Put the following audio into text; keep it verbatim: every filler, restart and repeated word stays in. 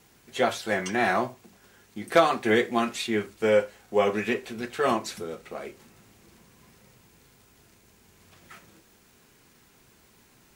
adjust them now. You can't do it once you've uh, welded it to the transfer plate.